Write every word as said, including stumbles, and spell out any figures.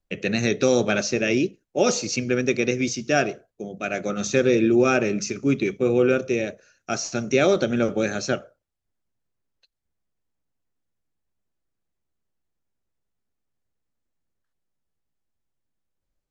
eh, tenés de todo para hacer ahí, o si simplemente querés visitar como para conocer el lugar, el circuito y después volverte a, a Santiago, también lo podés hacer.